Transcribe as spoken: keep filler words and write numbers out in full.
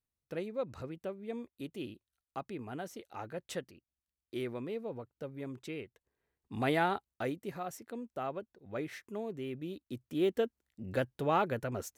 तत्रैव भवितव्यम् इति अपि मनसि आगच्छति । एवमेव वक्तव्यं चेत् मया ऐतिहासिकं तावत् वैष्णोदेवी इत्येतत् गत्वागतमस्ति ।